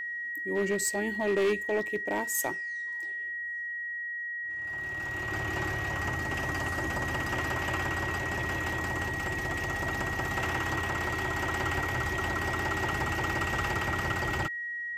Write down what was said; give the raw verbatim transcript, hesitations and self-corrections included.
E hoje eu só enrolei e coloquei para assar.